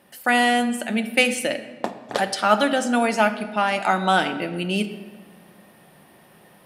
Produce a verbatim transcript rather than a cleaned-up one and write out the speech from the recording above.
Friends, I mean, face it, a toddler doesn't always occupy our mind, and we need